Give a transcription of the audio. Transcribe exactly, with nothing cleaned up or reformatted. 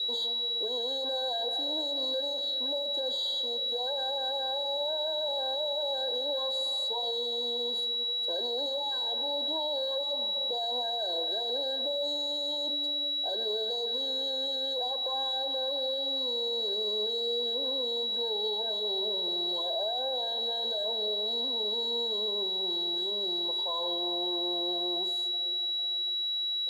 إيلافهم رحلة الشتاء والصيف فليعبدوا رب هذا البيت الذي أطعمهم من جوع وآمنهم من خوف.